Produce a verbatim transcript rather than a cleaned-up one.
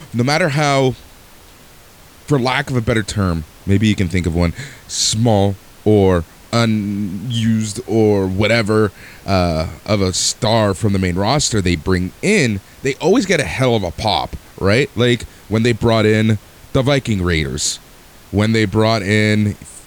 no matter how, for lack of a better term, maybe you can think of one, small or unused or whatever uh, of a star from the main roster they bring in, they always get a hell of a pop, right? Like when they brought in the Viking Raiders, when they brought in